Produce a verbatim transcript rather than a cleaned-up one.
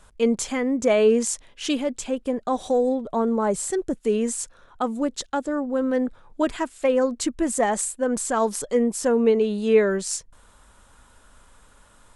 In ten days, she had taken a hold on my sympathies, of which other women would have failed to possess themselves in so many years.